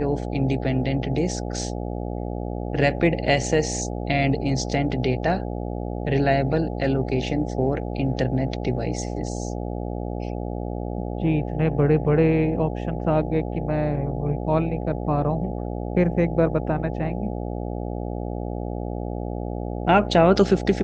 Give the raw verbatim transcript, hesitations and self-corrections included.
of independent disks, rapid access and instant data, reliable allocation for internet devices। जी इतने बड़े बड़े options आ गए कि मैं रिकॉल नहीं कर पा रहा हूँ, फिर से एक बार बताना चाहेंगे? आप चाहो तो फिफ्टी